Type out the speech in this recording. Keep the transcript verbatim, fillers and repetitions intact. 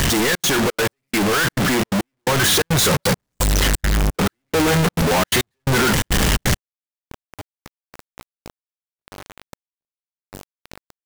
the answer, but I think the American people need to understand something. The people in Washington that are